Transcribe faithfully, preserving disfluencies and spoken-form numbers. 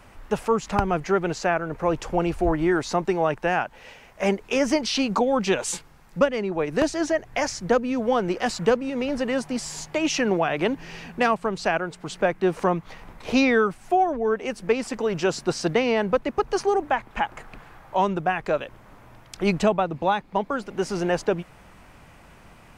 the first time I've driven a Saturn in probably twenty-four years, something like that. And isn't she gorgeous? But anyway, this is an S W one. The S W means it is the station wagon. Now, from Saturn's perspective, from here forward, it's basically just the sedan, but they put this little backpack on the back of it. You can tell by the black bumpers that this is an S W.